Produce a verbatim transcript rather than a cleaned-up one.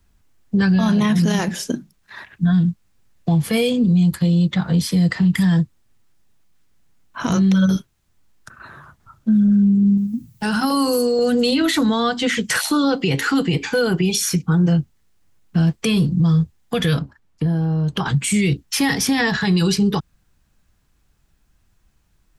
那个哦嗯，Netflix。嗯，网飞里面可以找一些看看。好的。嗯，嗯，然后你有什么就是特别特别特别喜欢的呃电影吗？或者呃短剧？现在现在很流行短。